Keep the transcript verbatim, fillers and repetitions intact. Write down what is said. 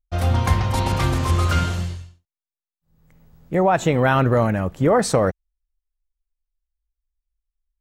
You're watching Round Roanoke, your source